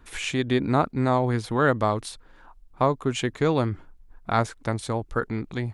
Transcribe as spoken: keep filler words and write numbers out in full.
If she did not know his whereabouts, how could she kill him? Asked Ansel pertinently.